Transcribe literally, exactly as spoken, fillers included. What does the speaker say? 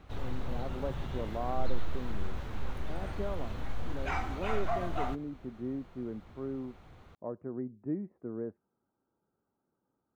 and, and I've listened to a lot of seniors, and I tell them, you know, one of the things that we need to do to improve or to reduce the risk